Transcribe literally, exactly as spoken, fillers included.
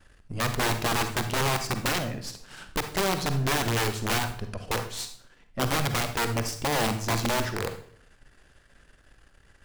The emperor did as Vergilius advised, but thieves and murderers laughed at the horse, and went about their misdeeds as usual.